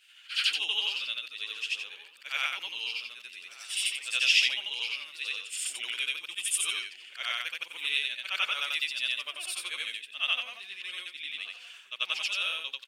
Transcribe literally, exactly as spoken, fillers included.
Что должен это делать человек? Как он должен это делать? Зачем он должен это делать? Сколько это будет стоить? Как это повлияет? Когда дети не попадут в свое время? Она вам или нет? Потому что